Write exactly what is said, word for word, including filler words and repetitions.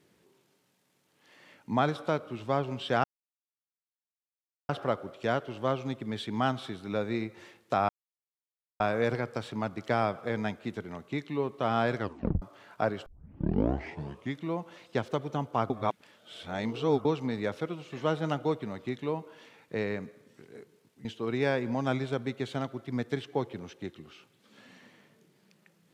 Μάλιστα τους βάζουν σε άσπρα κουτιά, τους βάζουν και με σημάνσεις, δηλαδή τα έργα τα σημαντικά έναν κίτρινο κύκλο, τα έργα του αριστούργου κύκλο και αυτά που ήταν παγκόσμια. Σαν κόσμοι ενδιαφέροντος τους βάζει έναν κόκκινο κύκλο. Ε, η ιστορία, η Μόνα Λίζα μπήκε σε ένα κουτί με τρεις κόκκινους κύκλους.